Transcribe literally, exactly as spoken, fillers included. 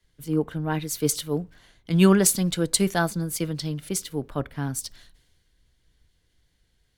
of the Auckland Writers' Festival, and you're listening to a two thousand seventeen festival podcast.